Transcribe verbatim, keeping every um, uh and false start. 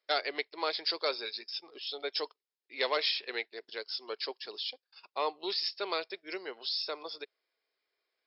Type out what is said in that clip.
Ya, emekli maaşını çok az vereceksin. Üstüne de çok yavaş emekli yapacaksın. Böyle çok çalışacak. Ama bu sistem artık yürümüyor. Bu sistem nasıl